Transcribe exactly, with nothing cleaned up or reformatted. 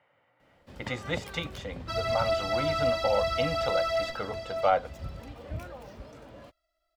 It is this teaching that man's reason or intellect is corrupted by the